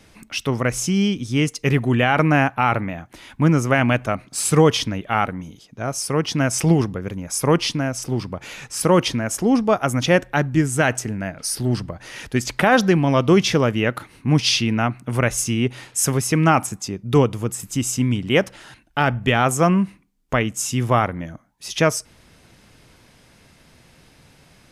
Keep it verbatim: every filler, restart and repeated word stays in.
что в России есть регулярная армия. Мы называем это срочной армией, да, срочная служба, вернее, срочная служба. Срочная служба означает обязательная служба. То есть каждый молодой человек, мужчина в России с восемнадцати до двадцати семи лет обязан пойти в армию. Сейчас